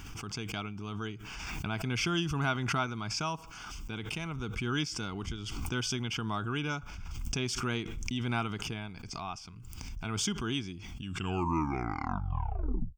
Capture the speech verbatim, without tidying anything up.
for takeout and delivery. And I can assure you from having tried them myself that a can of the Purista, which is their signature margarita, tastes great even out of a can. It's awesome. And it was super easy. You can order it.